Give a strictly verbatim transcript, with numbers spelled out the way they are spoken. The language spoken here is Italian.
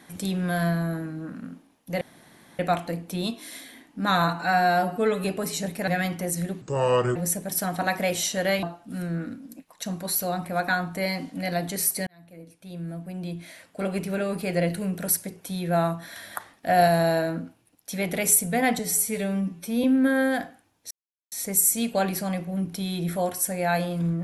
team eh, del reparto I T, ma eh, quello che poi si cercherà ovviamente è sviluppare questa persona, farla crescere. Mm, c'è un posto anche vacante nella gestione anche del team, quindi quello che ti volevo chiedere, tu in prospettiva eh, ti vedresti bene a gestire un team? Se sì, quali sono i punti di forza che hai in-